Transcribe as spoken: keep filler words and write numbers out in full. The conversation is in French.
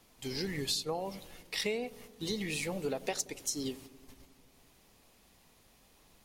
de Julius Lange crée l'illusion de la perspective.